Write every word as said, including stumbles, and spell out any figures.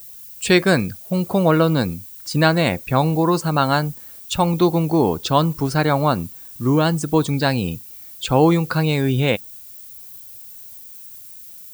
최근 홍콩 언론은 지난해 병고로 사망한 청도군구 전 부사령원 루안즈보 중장이 저우융캉에 의해